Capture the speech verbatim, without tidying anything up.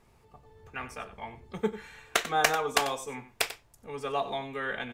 I pronounced that wrong. Man, that was awesome. It was a lot longer and